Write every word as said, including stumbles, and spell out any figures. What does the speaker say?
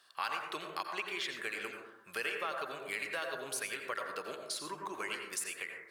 அனைத்தும் அப்ளிகேஷன்களிலும் விரைவாகவும் எளிதாகவும் செயல்பட உதவும் சுருக்கு வழி விசைகள்.